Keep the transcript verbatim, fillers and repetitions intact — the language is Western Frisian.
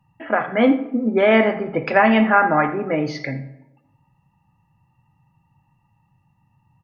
Fragmenten hearre die te krijen ha mei dy minsken.